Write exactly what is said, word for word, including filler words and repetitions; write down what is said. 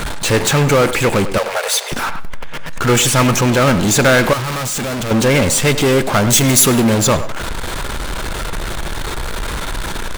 재창조할 필요가 있다고 말했습니다. 그로시 사무총장은 이스라엘과 하마스 간 전쟁에 세계의 관심이 쏠리면서